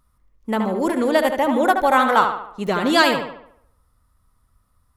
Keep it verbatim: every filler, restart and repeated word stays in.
நம்ம ஊரு நூலகத்தை மூட போறாங்களா? இது அநியாயம்.